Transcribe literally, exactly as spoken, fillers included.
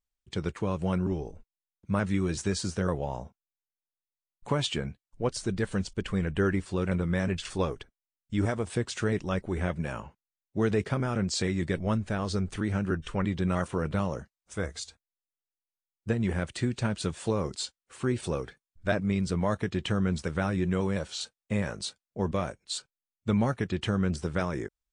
To the twelve one rule. My view is this: is there a wall? Question: what's the difference between a dirty float and a managed float? You have a fixed rate like we have now, where they come out and say you get one thousand three hundred twenty dinar for a dollar, fixed. Then you have two types of floats: free float, that means a market determines the value, no ifs, ands, or buts. The market determines the value.